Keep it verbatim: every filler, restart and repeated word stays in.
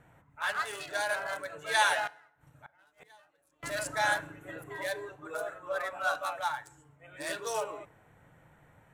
anti ujaran kebencian, sukseskan pemilihan gubernur dua ribu delapan belas. Betul.